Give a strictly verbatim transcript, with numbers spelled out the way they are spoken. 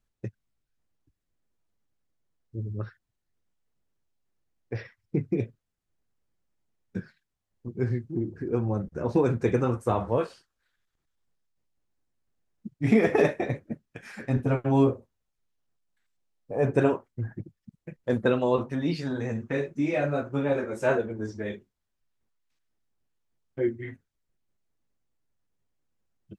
اما انت أما انت كده ما تصعبهاش. انت لما انت لو انت لما قلتليش الهنتات دي انا دماغي هتبقى سهله بالنسبه لي.